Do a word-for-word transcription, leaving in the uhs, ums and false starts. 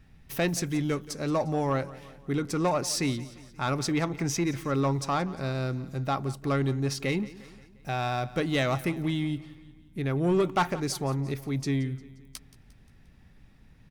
Defensively looked a lot more at, we looked a lot at C, and obviously we haven't conceded for a long time, um, and that was blown in this game. Uh, but yeah, I think we, you know, we'll look back at this one if we do